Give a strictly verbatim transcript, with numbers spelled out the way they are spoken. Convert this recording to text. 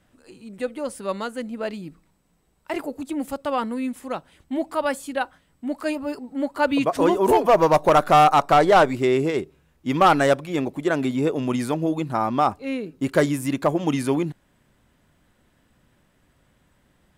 ibyo byose bamaze ntibariba ariko kuki mufata abantu w'imfura mukabashyira mukabica urumva bakora akayabihehe Imana yabwiye ngo kugira ngo igihe umurizo nk'uw'intama ikayizirikaho umurizo w'intama